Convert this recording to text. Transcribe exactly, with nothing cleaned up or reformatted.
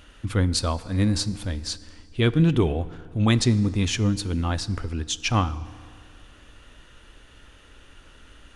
for himself an innocent face, he opened a door and went in with the assurance of a nice and privileged child.